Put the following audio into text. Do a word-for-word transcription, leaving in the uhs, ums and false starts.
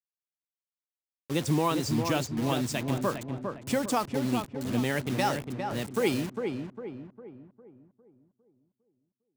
We'll get to more on this in just one second. First, Pure Talk Elite, an American Value, and at free.